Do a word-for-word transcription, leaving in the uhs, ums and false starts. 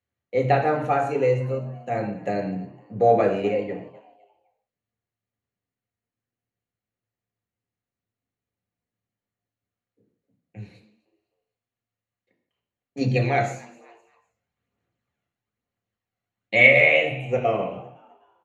Está tan fácil esto, tan tan boba, diría yo. ¿Y qué más? ¡Eso!